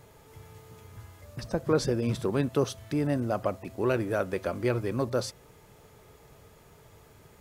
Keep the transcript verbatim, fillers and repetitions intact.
Esta clase de instrumentos tienen la particularidad de cambiar de notas